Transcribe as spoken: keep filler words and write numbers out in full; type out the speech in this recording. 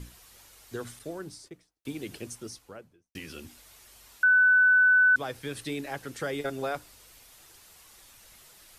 They're four and sixteen against the spread this season. By fifteen after Trae Young left.